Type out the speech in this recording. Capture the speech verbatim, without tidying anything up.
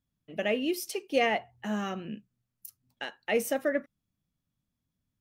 but I used to get, um, I suffered a